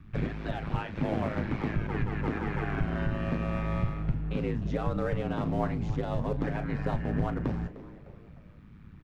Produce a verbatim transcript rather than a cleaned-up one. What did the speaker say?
Hit that high four. It is Joe on the Radio Now Morning Show. Hope you're having yourself a wonderful